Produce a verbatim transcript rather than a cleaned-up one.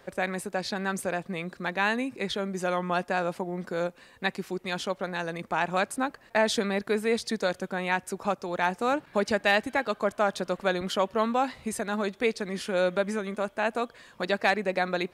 Természetesen nem szeretnénk megállni, és önbizalommal telve fogunk nekifutni a Sopron elleni párharcnak. Első mérkőzést csütörtökön játsszuk hat órától. Hogyha tehetitek, akkor tartsatok velünk Sopronba, hiszen ahogy Pécsen is bebizonyítottátok, hogy akár idegenbeli